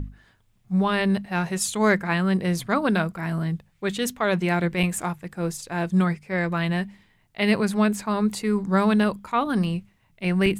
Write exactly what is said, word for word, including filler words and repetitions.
One uh, historic island is Roanoke Island, which is part of the Outer Banks off the coast of North Carolina, and it was once home to Roanoke Colony, a late